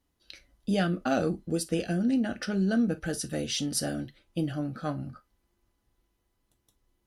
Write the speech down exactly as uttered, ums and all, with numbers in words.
Yam O was the only natural lumber preservation zone in Hong Kong.